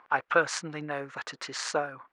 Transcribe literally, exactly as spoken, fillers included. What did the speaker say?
I personally know that it is so.